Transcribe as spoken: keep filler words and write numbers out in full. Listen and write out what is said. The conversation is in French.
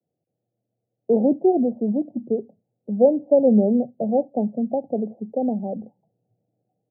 Au retour de ses équipées, von Salomon reste en contact avec ses camarades.